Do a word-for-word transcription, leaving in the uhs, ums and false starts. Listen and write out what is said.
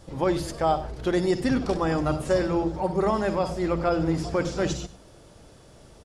Wojska, które nie tylko mają na celu obronę własnej lokalnej społeczności,